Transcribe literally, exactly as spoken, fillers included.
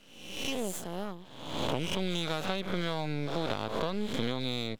있어요. 원통리가 사입 표명으로 나왔던 두 명의